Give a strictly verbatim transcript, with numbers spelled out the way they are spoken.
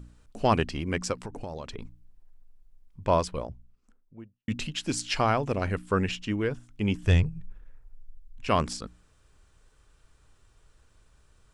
Quantity makes up for quality. Boswell. Would you teach this child that I have furnished you with anything? Johnson.